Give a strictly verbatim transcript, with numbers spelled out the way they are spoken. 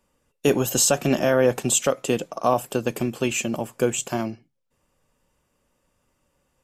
It was the second area constructed after the completion of Ghost Town.